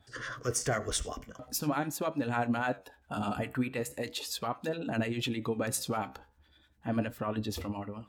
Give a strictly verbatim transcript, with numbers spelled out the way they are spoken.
Let's start with Swapnil. So I'm Swapnil Harmath. Uh, I tweet as H Swapnil, and I usually go by Swap. I'm a nephrologist from Ottawa.